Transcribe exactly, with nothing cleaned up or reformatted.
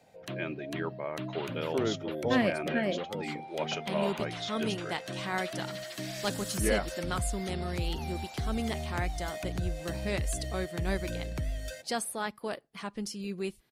and the nearby Cordell True. School right, and right. the Ouachita and you're becoming Heights that character. Like what you yeah. said with the muscle memory, you're becoming that character that you've rehearsed over and over again. Just like what happened to you with